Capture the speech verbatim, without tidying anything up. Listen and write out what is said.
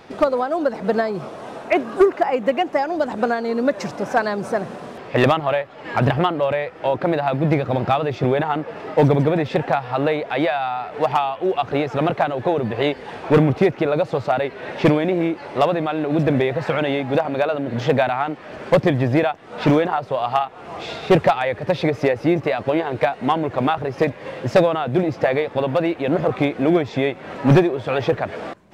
kooda waan u madax banaayay cid dhulka ay degantahay aan u madax banaaneen ma jirto sanaamsana xildhibaan hore Cabdiraxmaan Dhoore oo kamid ahaa guddiga qabanqaabada shirweynahan oo gabagabadii shirka hadlay ayaa waxa uu akhriyay isla markaana uu ka warbixiyay warmurtiyeedkii laga soo saaray shirweynihii labadii maalin ugu dambeeyay ka soconayay gudaha magaalada Muqdisho gaar ahaan Hotel Jazeera shirweynahaas oo ahaa shirka ay ka tashiga siyaasiyiinta ee aqoon-yahanka maamulka ma akhrisid isagoona dul istaagay qodobadii iyo nuxurkii lagu heshiiyay muddadii uu socday shirkan